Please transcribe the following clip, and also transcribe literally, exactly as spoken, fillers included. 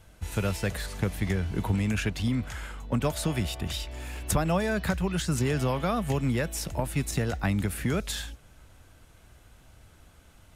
für das sechsköpfige ökumenische Team und doch so wichtig. Zwei neue katholische Seelsorger wurden jetzt offiziell eingeführt.